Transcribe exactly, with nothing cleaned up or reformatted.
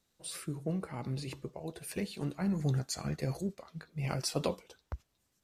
Ausführung haben sich bebaute Fläche und Einwohnerzahl der Ruhbank mehr als verdoppelt.